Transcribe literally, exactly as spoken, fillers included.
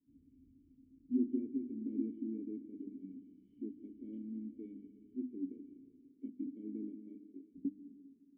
Dio clases en varias ciudades alemanas, destacadamente en Düsseldorf, capital de la Pfalz.